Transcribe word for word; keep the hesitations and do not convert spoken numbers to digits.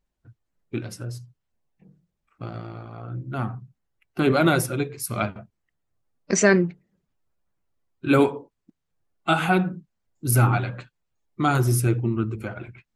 في الأساس. فنعم. طيب أنا أسألك سؤال. اسألني. لو أحد زعلك، ماذا سيكون رد فعلك؟